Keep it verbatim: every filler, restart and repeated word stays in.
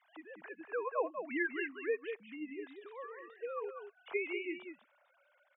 Media stories.